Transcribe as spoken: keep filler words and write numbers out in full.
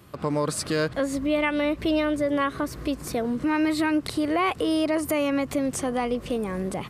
Pomorskie. Zbieramy pieniądze na hospicjum. Mamy żonkile i rozdajemy tym, co dali pieniądze.